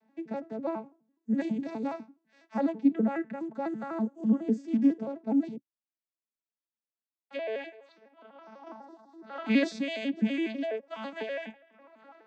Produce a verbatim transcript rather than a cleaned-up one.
का दबाव नहीं डाला। हालांकि डोनाल्ड ट्रंप का नाम उन्होंने सीधे तौर पर नहीं किसी भी नेता ने